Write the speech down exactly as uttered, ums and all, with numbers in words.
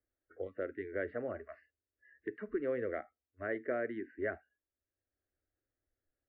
コンサルティング会社もあります。で、特に多いのがマイカーリースや